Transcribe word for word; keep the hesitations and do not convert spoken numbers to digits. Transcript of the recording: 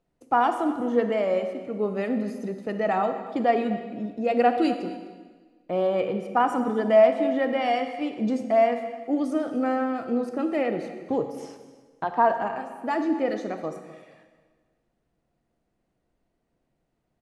passam para o G D F, para o governo do Distrito Federal, que daí e, e é gratuito. É, eles passam para o G D F e o G D F é, usa na, nos canteiros. Putz, a, a cidade inteira cheira a fossa.